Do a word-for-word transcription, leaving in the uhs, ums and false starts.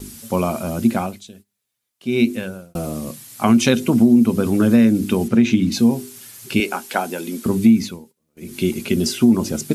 uh, di calce che uh, a un certo punto, per un evento preciso che accade all'improvviso e che, che nessuno si aspettava,